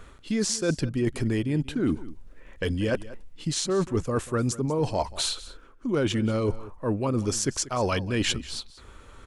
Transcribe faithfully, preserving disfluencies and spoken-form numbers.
He is said to be a Canadian too, and yet he served with our friends the Mohawks, who, as you know, are one of the six allied nations.